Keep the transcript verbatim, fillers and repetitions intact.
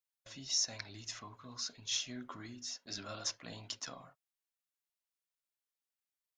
Duffy sang lead vocals and sheer great, as well as playing guitar.